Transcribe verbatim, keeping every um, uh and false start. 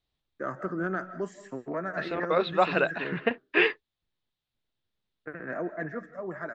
اعتقد ان انا، بص هو انا عشان ايه ما بقاش اول لسه بحرق. بشوف. أو انا شفت اول حلقه